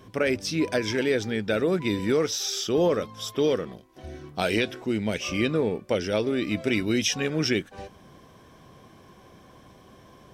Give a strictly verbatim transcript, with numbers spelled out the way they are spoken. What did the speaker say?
пройти от железной дороги верст сорок в сторону. А этакую махину, пожалуй, и привычный мужик